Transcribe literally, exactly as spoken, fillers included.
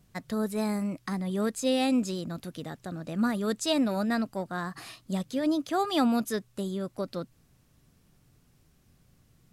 当然あの幼稚園児の時だったので、まあ幼稚園の女の子が野球に興味を持つっていうこと